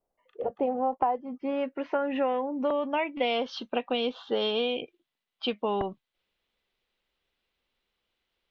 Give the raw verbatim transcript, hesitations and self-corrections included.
Eu tenho vontade de ir pro São João do Nordeste pra conhecer, tipo,